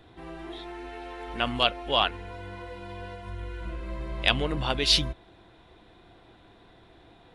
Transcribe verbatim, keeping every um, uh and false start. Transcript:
number one, এমনভাবে শিখ